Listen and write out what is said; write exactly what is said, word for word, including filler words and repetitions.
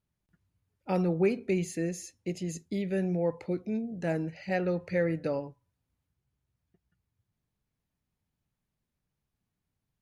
On a weight basis, it is even more potent than haloperidol.